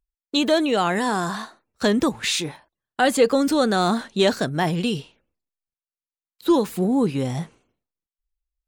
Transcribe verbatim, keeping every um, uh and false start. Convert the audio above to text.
你的女儿啊，很懂事，而且工作呢也很卖力，做服务员。